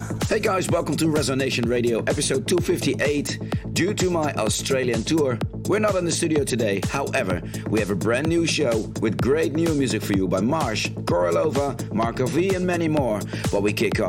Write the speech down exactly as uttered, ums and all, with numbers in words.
Hey guys, welcome to Resonation Radio, episode two fifty-eight. Due to my Australian tour, we're not in the studio today. However, we have a brand new show with great new music for you by Marsh, Korolova, Marco V and many more. But we kick off